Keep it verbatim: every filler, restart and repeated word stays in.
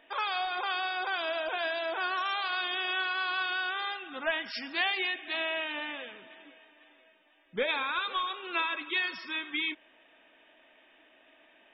رشته دل به همان نرگس بی